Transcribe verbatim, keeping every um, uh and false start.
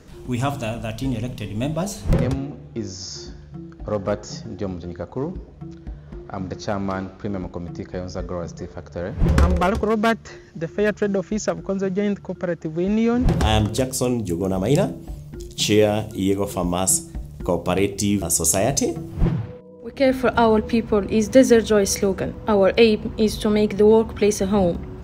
We have the thirteen elected members. My name is Robert Ndiomutonyikakuru. I'm the chairman, Premium Committee, Kayonza Growers Tea Factory. I'm Baruch Robert, the Fair Trade Officer of Konzo Joint Cooperative Union. I am Jackson Jugona Maina, Chair, Yego Farmers Cooperative Society. We care for our people is Desert Joy slogan. Our aim is to make the workplace a home.